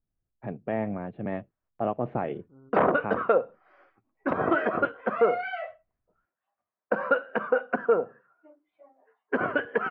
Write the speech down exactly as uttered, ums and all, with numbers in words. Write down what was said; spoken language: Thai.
แผ่นแป้งมาใช่ไหมแล้วเราก็ใส่ครับ